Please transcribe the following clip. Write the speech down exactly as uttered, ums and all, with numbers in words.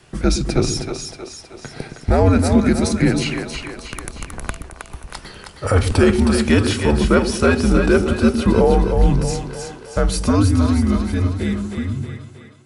Pass the test, test, test, test. Now let's look at the sketch. I've taken the sketch from the website and adapted it to our own. I'm still using the pin A three.